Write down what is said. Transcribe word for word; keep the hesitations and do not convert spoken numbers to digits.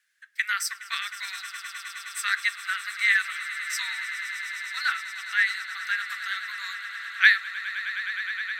Pinasok pa ako sa gitna ng giyera. So, wala. Patay, patay na patay ako doon. Ay,